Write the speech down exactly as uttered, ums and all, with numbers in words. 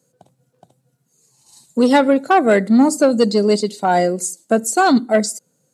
We have recovered most of the deleted files, but some are still